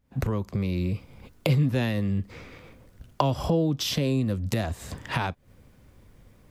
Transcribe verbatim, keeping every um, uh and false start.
broke me, and then a whole chain of death happened.